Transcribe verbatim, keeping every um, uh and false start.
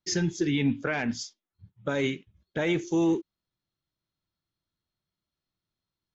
century in France by Taifu